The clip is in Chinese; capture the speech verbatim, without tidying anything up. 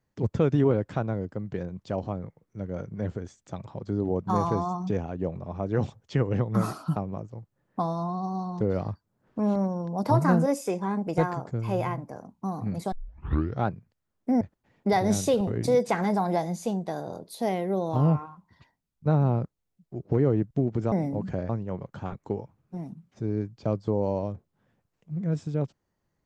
我特地为了看那个跟别人交换那个 Netflix 账号，就是我 Netflix 哦借他用，然后他就借我用那个 Amazon。哦，对啊，嗯，我通常是喜欢比较黑暗的。嗯，你说黑暗，嗯，人性就是讲那种人性的脆弱啊。那我我有一部不知道 OK， 你有没有看过？嗯，是叫做应该是叫